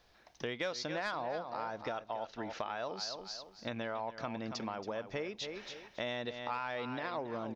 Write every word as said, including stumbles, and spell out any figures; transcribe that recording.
There you go. So now I've got all three files, and they're all coming into my web page. And if I now run